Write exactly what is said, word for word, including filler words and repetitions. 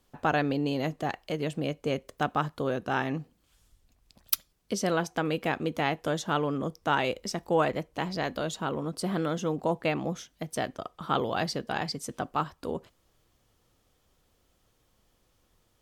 paremmin niin, että, että jos miettii, että tapahtuu jotain sellaista, mikä, mitä et olisi halunnut tai sä koet, että sä et olisi halunnut, sehän on sun kokemus, että sä et haluaisi jotain ja sitten se tapahtuu.